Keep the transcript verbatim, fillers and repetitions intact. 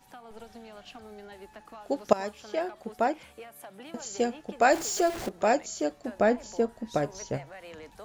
Купаться, купаться, купаться, купаться, купаться, купаться.